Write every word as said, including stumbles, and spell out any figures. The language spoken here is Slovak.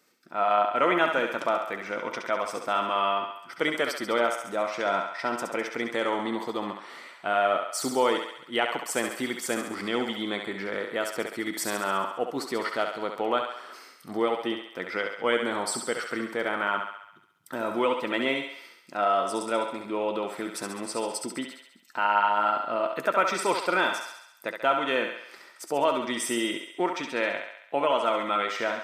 A rovinatá etapa, takže očakáva sa tam šprinterský dojazd, ďalšia šanca pre šprinterov. Mimochodom súboj Jakobsen-Philipsen už neuvidíme, keďže Jasper Philipsen opustil štartové pole Vuelty, takže o jedného super šprintera na Vuelte menej. Zo zdravotných dôvodov Philipsen musel odstúpiť. A etapa číslo štrnásť, tak tá bude z pohľadu gé cé určite oveľa zaujímavejšia.